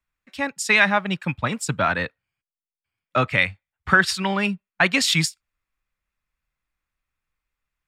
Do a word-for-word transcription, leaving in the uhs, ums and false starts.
I can't say I have any complaints about it. Okay, personally, I guess she's